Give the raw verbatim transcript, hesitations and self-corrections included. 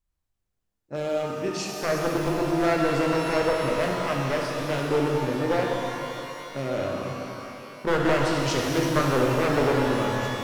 Ee, hiç fazla bıkıntılarla zaman kaybetmeden Hamdas ben bölüm planı ve e, problemsiz bir şekilde mangalarını halledebildim.